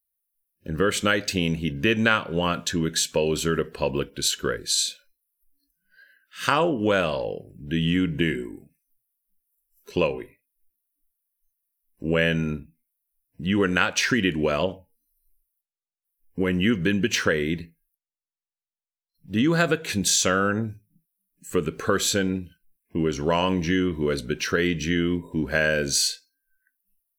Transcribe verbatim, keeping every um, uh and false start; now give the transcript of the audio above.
In verse nineteen, he did not want to expose her to public disgrace. How well do you do, Chloe, when you are not treated well, when you've been betrayed? Do you have a concern for the person who has wronged you, who has betrayed you, who has